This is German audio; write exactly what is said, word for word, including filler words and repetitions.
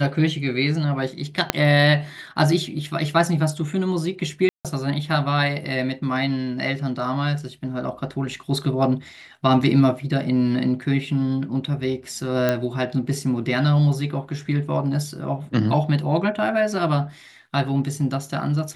der Kirche gewesen, aber ich, ich kann, äh, also ich, ich, ich weiß nicht, was du für eine Musik gespielt hast. Also ich war äh, mit meinen Eltern damals, ich bin halt auch katholisch groß geworden, waren wir immer wieder in, in Kirchen unterwegs, äh, wo halt so ein bisschen modernere Musik auch gespielt worden ist, auch, Mhm. auch mit Orgel teilweise, aber halt wo ein bisschen das der Ansatz